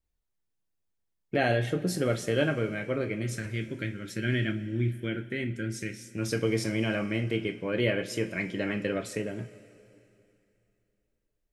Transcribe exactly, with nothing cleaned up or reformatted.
Claro, yo puse el Barcelona porque me acuerdo que en esas épocas el Barcelona era muy fuerte, entonces no sé por qué se me vino a la mente que podría haber sido tranquilamente el Barcelona.